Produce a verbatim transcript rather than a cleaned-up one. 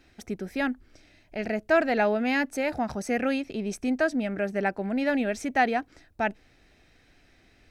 Constitución. El rector de la U M H, Juan José Ruiz, y distintos miembros de la comunidad universitaria participaron